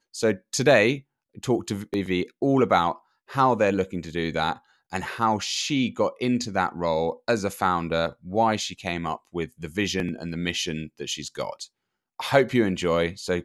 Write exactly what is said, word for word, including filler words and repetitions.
So today, I talked to Vivi all about how they're looking to do that and how she got into that role as a founder, why she came up with the vision and the mission that she's got. I hope you enjoy. So